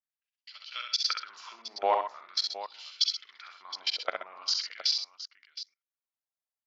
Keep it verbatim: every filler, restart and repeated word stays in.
Seit dem frühen Morgen an des Morgens und hat noch nicht einmal was gegessen.